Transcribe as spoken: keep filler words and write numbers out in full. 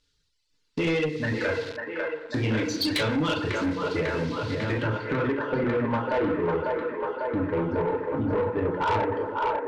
で、何か次のいちじかんは別のことやるんだね。で、プロジェクト用の魔界で、なんか移動、移動っていうか、